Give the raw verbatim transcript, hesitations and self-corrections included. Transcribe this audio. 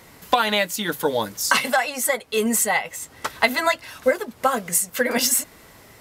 financier for once. I thought you said insects. I've been like, where are the bugs? Pretty much.